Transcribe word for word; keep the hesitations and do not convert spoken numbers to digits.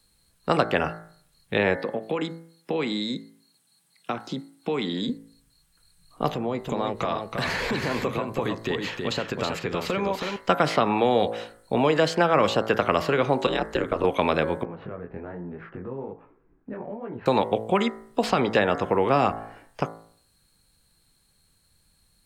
なんだっけな。えっと、怒りっぽい、秋っぽい、あともう一個なんか、なんとかっぽいっておっしゃってたんですけど、それも、高橋さんも思い出しながらおっしゃってたから、それが本当に合ってるかどうかまでは僕も調べてないんですけど、でも主にその怒りっぽさみたいなところが、